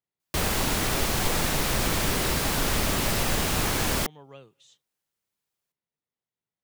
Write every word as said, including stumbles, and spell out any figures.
Arose.